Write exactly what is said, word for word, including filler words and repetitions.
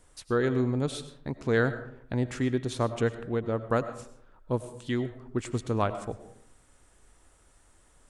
It's very luminous and clear, and he treated the subject with a breadth of view which was delightful.